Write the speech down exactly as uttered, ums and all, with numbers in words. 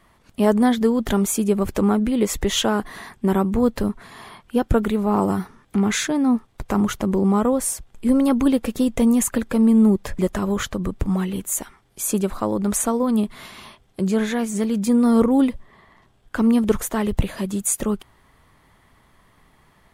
И однажды утром, сидя в автомобиле, спеша на работу, я прогревала машину, потому что был мороз, и у меня были какие-то несколько минут для того, чтобы помолиться. Сидя в холодном салоне, держась за ледяной руль, ко мне вдруг стали приходить строки.